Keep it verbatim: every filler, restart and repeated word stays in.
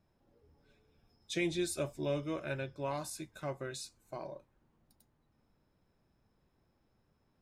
Changes of logo and glossy covers followed.